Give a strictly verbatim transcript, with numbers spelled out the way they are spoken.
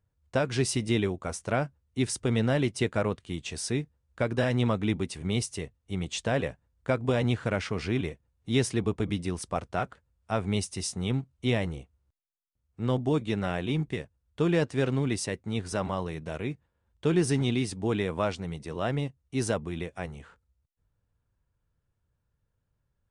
также сидели у костра и вспоминали те короткие часы, когда они могли быть вместе, и мечтали, как бы они хорошо жили, если бы победил Спартак, а вместе с ним и они. Но боги на Олимпе то ли отвернулись от них за малые дары, то ли занялись более важными делами и забыли о них.